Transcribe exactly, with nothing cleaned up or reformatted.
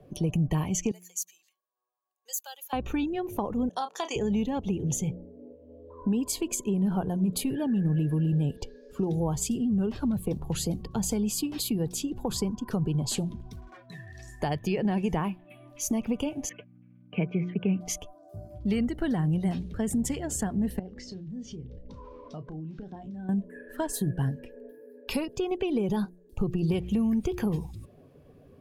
legendariske lakridspibe. Med Spotify Premium får du en opgraderet lytteoplevelse. Metrix indeholder metylaminolevolinat, fluoroacil nul komma fem procent og salicylsyre ti procent i kombination. Der er dyr nok i dig. Snak vegansk. Katjas vegansk. Linde på Langeland præsenteres sammen med Falks Sundhedshjælp og boligberegneren fra Sydbank. Køb dine billetter på billetlugen punktum d k.